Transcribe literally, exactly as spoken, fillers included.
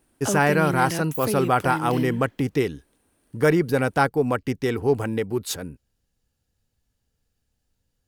साएर रासन पसलबाट आउने मट्टितेल गरिब जनताको मट्टितेल हो भन्ने बुझ्छन्।